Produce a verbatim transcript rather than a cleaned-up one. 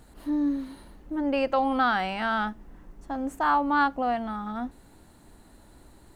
มันดีตรงไหนอ่ะฉันเศร้ามากเลยนะ